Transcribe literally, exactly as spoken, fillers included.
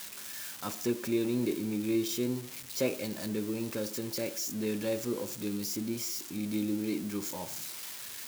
After clearing the immigration check and undergoing customs checks, the driver of the Mercedes deliberately drove off.